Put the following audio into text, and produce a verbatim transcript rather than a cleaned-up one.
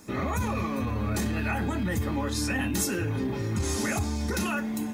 Oh, that would make more sense. Uh, well, good luck.